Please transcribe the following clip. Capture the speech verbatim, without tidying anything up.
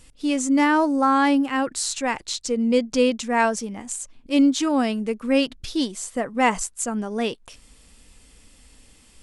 He is now lying outstretched in midday drowsiness, enjoying the great peace that rests on the lake.